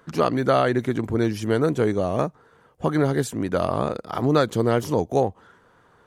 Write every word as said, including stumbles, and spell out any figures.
줄 압니다. 이렇게 좀 보내주시면은 저희가 확인을 하겠습니다. 아무나 전화할 수는 없고